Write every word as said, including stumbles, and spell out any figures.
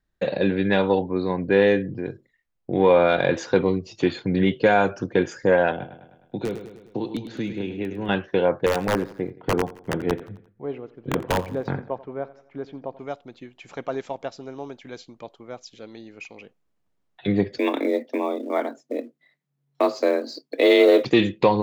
elle venait avoir besoin d'aide, ou euh, elle serait dans une situation délicate, ou qu'elle serait, euh, ou que pour X ou Y raison, elle ferait appel à moi, je serais présent malgré tout. Oui, je vois ce que tu veux Je dire. Tu, tu pense. laisses une Ouais. porte ouverte, tu laisses une porte ouverte, mais tu, tu ferais pas l'effort personnellement, mais tu laisses une porte ouverte si jamais il veut changer. Exactement, exactement, oui, voilà. C'est, je pense, euh, et peut-être de temps